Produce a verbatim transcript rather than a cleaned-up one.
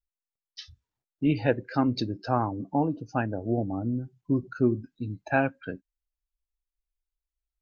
He had come to the town only to find a woman who could interpret.